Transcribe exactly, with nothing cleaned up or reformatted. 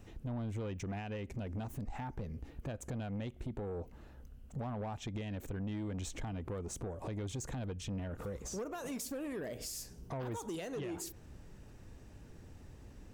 no one was really dramatic, like nothing happened that's going to make people want to watch again if they're new and just trying to grow the sport. Like, it was just kind of a generic race. What about the Xfinity race? Always, I thought the end of yeah. the Xfinity